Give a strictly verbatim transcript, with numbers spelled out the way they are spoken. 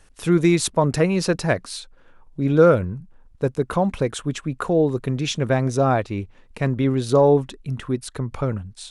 Through these spontaneous attacks, we learn that the complex which we call the condition of anxiety can be resolved into its components.